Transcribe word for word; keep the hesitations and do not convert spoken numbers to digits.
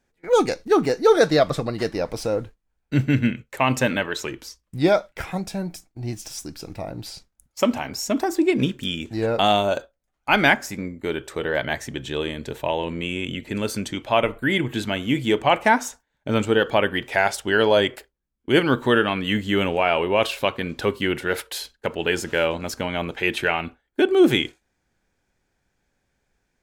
You'll get, you'll get, you'll get the episode when you get the episode. Content never sleeps. Yeah, content needs to sleep sometimes. Sometimes. Sometimes we get neepy. Yeah. Uh, I'm Max. You can go to Twitter at MaxyBajillion to follow me. You can listen to Pot of Greed, which is my Yu-Gi-Oh podcast. And on Twitter at Pot of Greed Cast. We're like, we haven't recorded on the Yu-Gi-Oh in a while. We watched fucking Tokyo Drift a couple days ago, and that's going on the Patreon. Good movie.